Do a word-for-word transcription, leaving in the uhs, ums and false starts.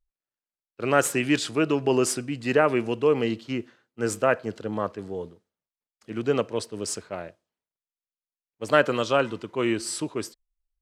тринадцятий вірш. Видовбали собі діряві водойми, які не здатні тримати воду. І людина просто висихає. Ви знаєте, на жаль, до такої сухості